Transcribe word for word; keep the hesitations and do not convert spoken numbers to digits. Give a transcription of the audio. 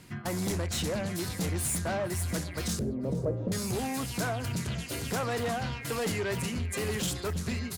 Они ночами перестали спать почти. Но почему-то говорят твои родители, что ты